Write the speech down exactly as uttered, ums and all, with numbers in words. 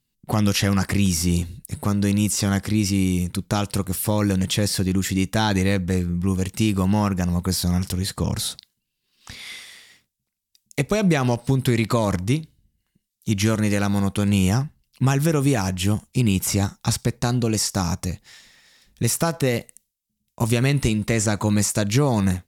quando c'è una crisi, e quando inizia una crisi tutt'altro che folle, un eccesso di lucidità, direbbe Blue Vertigo, Morgan, ma questo è un altro discorso. E poi abbiamo appunto i ricordi, i giorni della monotonia, ma il vero viaggio inizia aspettando l'estate. L'estate ovviamente intesa come stagione,